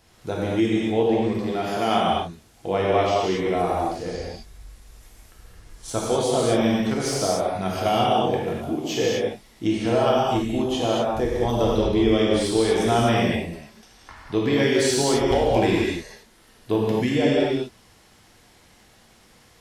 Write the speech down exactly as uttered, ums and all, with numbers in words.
da bi bili podignuti na hram, ovaj vaš koji gradite. Sa postavljanjem krsta na hramove, na kuće, i hram i kuća tek onda dobivaju svoje znamenje, dobijaju svoj oblik, dobijaju